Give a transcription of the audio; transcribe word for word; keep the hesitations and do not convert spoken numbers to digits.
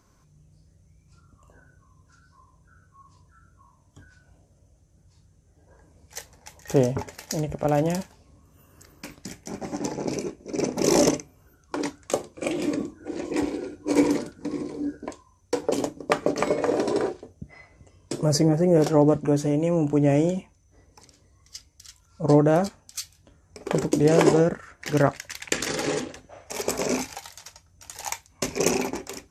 Oke, ini kepalanya. Masing-masing dari robot Gosei ini mempunyai roda untuk dia bergerak.